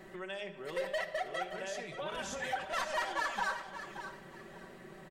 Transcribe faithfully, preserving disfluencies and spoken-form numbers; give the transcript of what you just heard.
Renee? Really? Really, Renee? What is she? What is she?